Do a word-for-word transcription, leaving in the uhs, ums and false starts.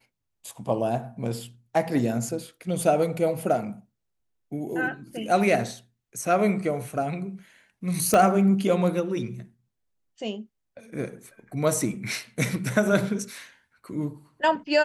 Desculpa lá, mas há crianças que não sabem o que é um frango. O- Ah, o- sim, aliás, sabem o que é um frango, não sabem o que é uma galinha. sim. Eh, Como assim? Estás a- o- Não, pior.